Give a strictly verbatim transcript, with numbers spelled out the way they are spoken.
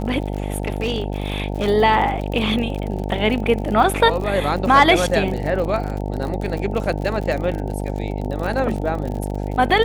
باتريس كافيه الا يعني انت غريب جدا واصلا. بقى يبقى عنده معلش خدامه تعملها له بقى، ما انا ممكن اجيب له خدامه تعمل له نسكافيه، انما انا مش بعمل نسكافيه. ما ده